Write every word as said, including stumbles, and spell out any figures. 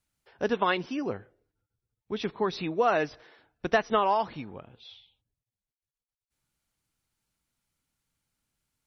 a divine healer, which of course he was, but that's not all he was.